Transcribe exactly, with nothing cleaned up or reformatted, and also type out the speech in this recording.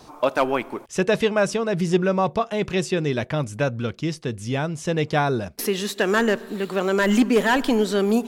Ottawa écoute. Cette affirmation n'a visiblement pas impressionné la candidate bloquiste Diane Sénécal. C'est justement le, le gouvernement libéral qui nous a mis